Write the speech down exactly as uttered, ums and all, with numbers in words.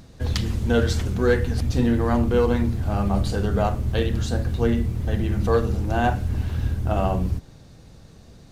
Notice the brick is continuing around the building. Um, I'd say they're about eighty percent complete, maybe even further than that. Um,